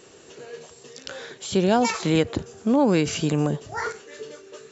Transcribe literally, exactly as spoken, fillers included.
сериал след новые фильмы